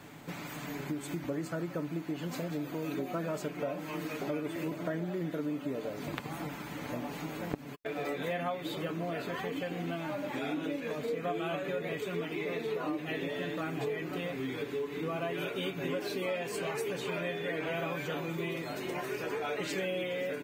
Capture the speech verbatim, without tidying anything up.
कि उसकी बड़ी सारी कॉम्प्लिकेशंस हैं जिनको रोका जा सकता है अगर उसको टाइमली इंटरवीन किया जाएगा। वेयर हाउस जम्मू एसोसिएशन सेवा भारती और national medical plan J and के द्वारा ये एक दिवसीय स्वास्थ्य शिविर वेयर हाउस जम्मू में पिछले